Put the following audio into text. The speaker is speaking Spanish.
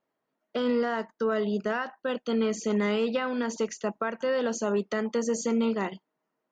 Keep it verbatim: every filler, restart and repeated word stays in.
En la actualidad pertenecen a ella una sexta parte de los habitantes de Senegal.